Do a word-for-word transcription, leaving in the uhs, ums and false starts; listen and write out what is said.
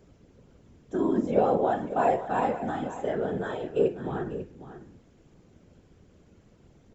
two zero one five five nine seven nine eight one eight one.